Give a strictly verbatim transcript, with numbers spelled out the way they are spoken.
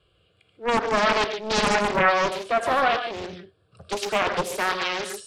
robotic neon world. That's all I can describe this song as.